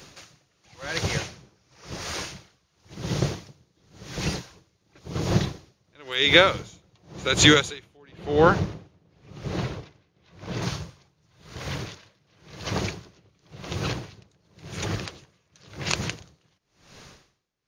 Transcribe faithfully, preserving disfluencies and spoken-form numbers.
We're out of here. And away he goes. So that's U S A forty-four.